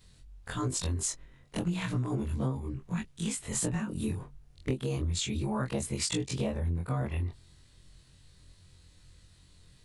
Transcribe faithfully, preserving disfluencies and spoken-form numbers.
"Constance, that we have a moment alone. What is this about you?" began Mister York as they stood together in the garden.